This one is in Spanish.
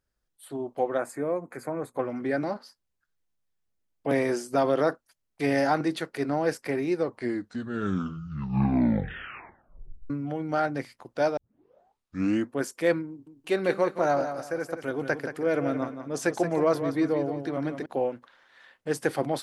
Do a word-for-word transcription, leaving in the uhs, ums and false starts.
su población, que son los colombianos, pues la verdad que han dicho que no es querido, que tiene muy mal ejecutada. Y pues, ¿qué, quién mejor para hacer esta pregunta que tú, hermano? No sé cómo lo has vivido últimamente con este famoso